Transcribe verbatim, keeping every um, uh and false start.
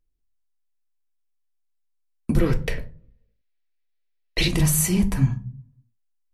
Бробь перед рассветом